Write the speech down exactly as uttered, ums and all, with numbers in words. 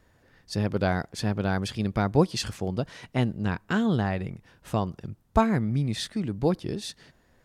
Ze hebben daar, ze hebben daar misschien een paar botjes gevonden. En naar aanleiding van een paar minuscule botjes